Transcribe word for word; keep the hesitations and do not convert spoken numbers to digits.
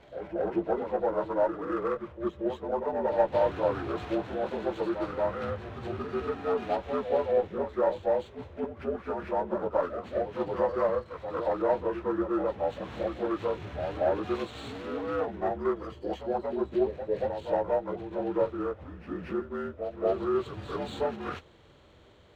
और जो बड़ा खबर नजर आ रही है इस पोस्ट में वर्तमान लगातार जारी है। स्पोर्ट्स मौसम पर सभी की निगाहें हैं क्योंकि क्रिकेट के माथे पर और फिल्ड के आसपास कुछ चोट के निशान भी बताए गए। और जो वजह क्या है आयात दर्ज कर ली गई है खासकर कॉर्पोरेशन। लेकिन इस पूरे मामले में पोस्टमार्टम रिपोर्ट बहुत ज्यादा महत्वपूर्ण हो जाती है। बीजेपी, कांग्रेस, इन सब में